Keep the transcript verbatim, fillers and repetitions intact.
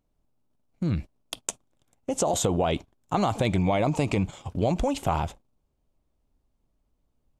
Hmm. It's also white. I'm not thinking white. I'm thinking one point five.